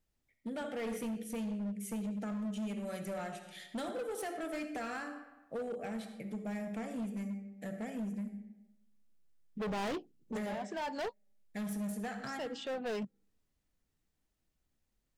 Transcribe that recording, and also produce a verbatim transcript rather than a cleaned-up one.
Não dá pra ir sem, sem, sem juntar muito dinheiro antes, eu acho. Não pra você aproveitar, ou acho que Dubai é um país, né? É país, né? Dubai? Dubai é uma É, cidade, não? é uma cidade. Não sei, Ah, deixa eu ver.